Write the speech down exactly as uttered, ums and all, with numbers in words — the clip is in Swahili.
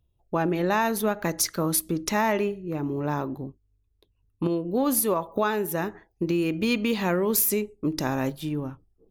wamelazwa katika hospitali ya Mulago. Muuguzi wa kwanza ndiye bibi harusi mtarajiwa.